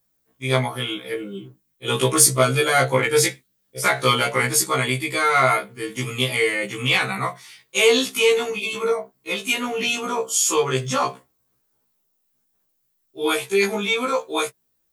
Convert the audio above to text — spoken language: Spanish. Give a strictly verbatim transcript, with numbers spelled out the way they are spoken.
digamos, el, el, el autor principal de la corriente, exacto, la corriente psicoanalítica de eh, junguiana, ¿no? Él tiene un libro, él tiene un libro sobre Job. O este es un libro, o este